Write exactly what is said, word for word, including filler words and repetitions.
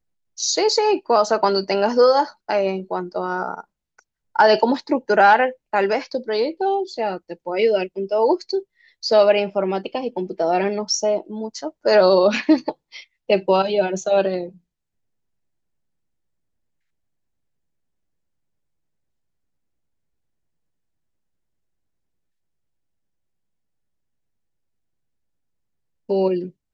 Sí, sí, o sea, cuando tengas dudas eh, en cuanto a, a de cómo estructurar tal vez tu proyecto, o sea, te puedo ayudar con todo gusto. Sobre informáticas y computadoras no sé mucho, pero te puedo ayudar sobre... Full.